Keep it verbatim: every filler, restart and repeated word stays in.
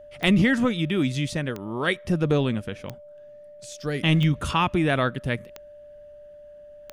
And here's what you do is you send it right to the building official. Straight. And you copy that architect